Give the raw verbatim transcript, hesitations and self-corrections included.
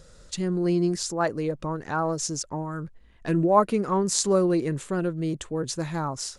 Tim leaning slightly upon Alice's arm and walking on slowly in front of me towards the house.